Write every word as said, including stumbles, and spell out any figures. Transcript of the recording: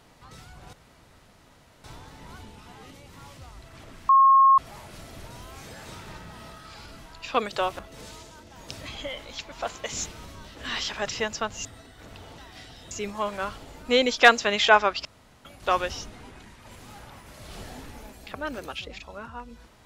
Ich freue mich darauf. Ich will was essen. Ich habe halt vierundzwanzig sieben Hunger. Nee, nicht ganz. Wenn ich schlafe, habe ich... Glaube ich. Kann man, wenn man schläft, Hunger haben?